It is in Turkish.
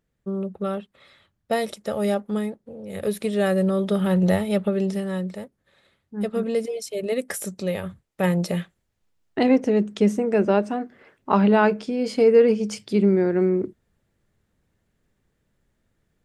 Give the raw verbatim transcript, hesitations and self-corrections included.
Zorunluluklar. Belki de o yapma yani özgür iraden olduğu halde, yapabileceğin halde Hı hı. yapabileceğin şeyleri kısıtlıyor bence. Evet, evet, kesinlikle. Zaten ahlaki şeylere hiç girmiyorum.